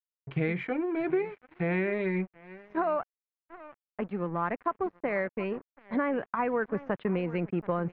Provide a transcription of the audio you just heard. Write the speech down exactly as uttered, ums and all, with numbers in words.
vacation, maybe? Hey. So, I do a lot of couples therapy, and I, I work with such amazing people, and